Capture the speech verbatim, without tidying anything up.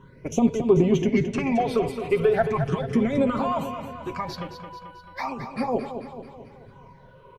But some people, they used to eat ten morsels. If they have to drop to nine and a half, they can't sleep. How? How?